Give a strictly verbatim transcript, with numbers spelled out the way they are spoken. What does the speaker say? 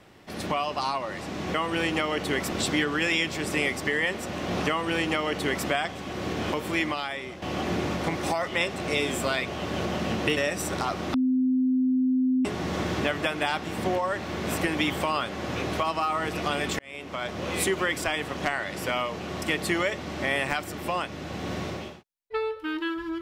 twelve hours. Don't really know what to expect. It should be a really interesting experience. Don't really know what to expect. Hopefully my compartment is like this. Uh, never done that before. It's gonna be fun. twelve hours on a train, but super excited for Paris. So let's get to it and have some fun.